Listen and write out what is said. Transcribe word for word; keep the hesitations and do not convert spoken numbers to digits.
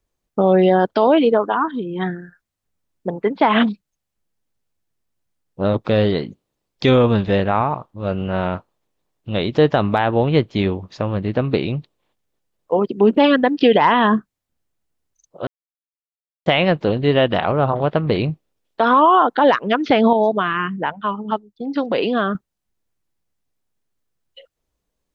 Rồi à, tối đi đâu đó thì à, mình tính sao? Ok vậy trưa mình về đó mình à, nghỉ tới tầm ba bốn giờ chiều xong mình đi tắm biển. Ủa buổi sáng anh tắm chưa đã à? Sáng anh tưởng đi ra đảo rồi không có tắm biển. Có, có lặn ngắm san hô mà, lặn không không chín xuống biển à.